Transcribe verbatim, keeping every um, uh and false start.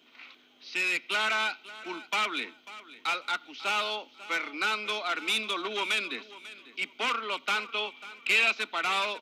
Se declara culpable al acusado Fernando Armindo Lugo Méndez y por lo tanto queda separado